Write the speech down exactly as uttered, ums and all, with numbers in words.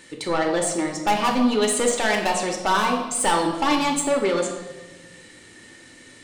to our listeners by having you assist our investors buy, sell, and finance their real estate.